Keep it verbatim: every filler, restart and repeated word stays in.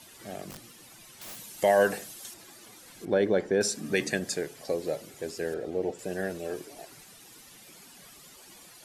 um, barred leg like this, they tend to close up because they're a little thinner and they're